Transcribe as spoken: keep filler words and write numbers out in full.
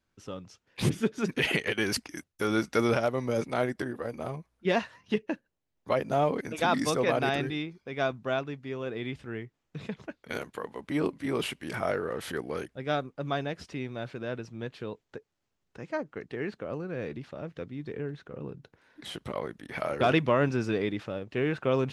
the Suns. It is. Does it, does it have him as ninety-three right now? Yeah, yeah. Right now, they got Book at ninety. They got Bradley Beal at eighty-three. Yeah, bro, but Beal Beal should be higher. I feel like. I got my next team after that is Mitchell. They, they got Darius Garland at eighty-five. W. Darius Garland should probably be higher. Scotty Barnes is at eighty-five. Darius Garland